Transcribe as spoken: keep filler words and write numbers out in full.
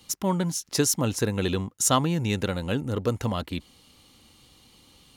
Correspondence chess മത്സരങ്ങളിലും സമയ നിയന്ത്രണങ്ങൾ നിർബന്ധമാക്കി.